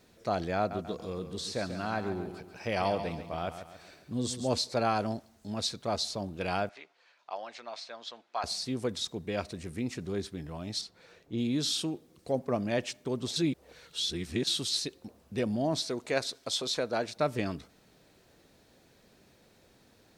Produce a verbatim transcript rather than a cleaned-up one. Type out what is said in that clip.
detalhado do, do cenário real da Empaf, nos mostraram uma situação grave, onde nós temos um passivo a descoberto de vinte e dois milhões, e isso compromete todos os isso demonstra o que a sociedade está vendo.